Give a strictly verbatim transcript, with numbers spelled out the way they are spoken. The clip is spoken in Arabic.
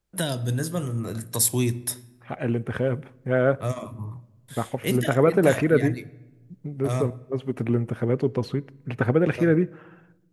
انت بالنسبه للتصويت. حق الانتخاب يا اه. ده في انت الانتخابات انت الأخيرة دي. يعني. لسه اه. بمناسبة الانتخابات والتصويت، الانتخابات الأخيرة اه. دي